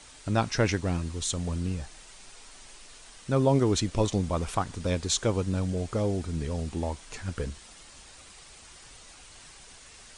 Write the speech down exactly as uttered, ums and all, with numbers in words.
and that treasure ground was somewhere near. No longer was he puzzled by the fact that they had discovered no more gold in the old log cabin.